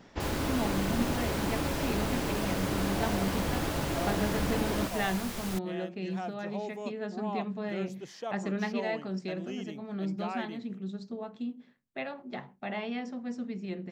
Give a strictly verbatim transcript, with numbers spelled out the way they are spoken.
Como un punto de, ya conseguimos que tenían la música, vas a hacer segundo plano, como lo And que you have hizo Alicia Jehovah Keys hace un Ra, tiempo there's de the hacer shepherd una gira de showing and conciertos, hace leading como unos and dos años, guiding. incluso estuvo aquí, pero ya, para ella eso fue suficiente.